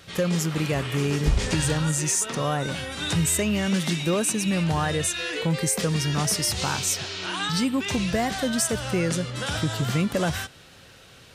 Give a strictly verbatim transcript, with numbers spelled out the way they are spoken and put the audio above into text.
Cortamos o brigadeiro, fizemos história. Em cem anos de doces memórias, conquistamos o nosso espaço. Digo coberta de certeza que o que vem pela frente